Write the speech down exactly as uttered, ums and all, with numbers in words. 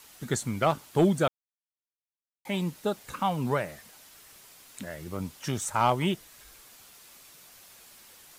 읽겠습니다. 도우자 Paint the Town Red. 네, 이번 주 사 위